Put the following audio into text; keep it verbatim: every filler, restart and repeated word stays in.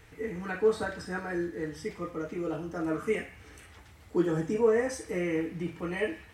Es una cosa que se llama el, el S I S corporativo de la Junta de Andalucía, cuyo objetivo es eh, disponer